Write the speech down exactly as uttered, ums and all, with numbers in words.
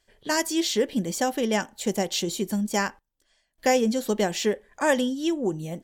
垃圾食品的消费量却在持续增加。该研究所表示，二零一五年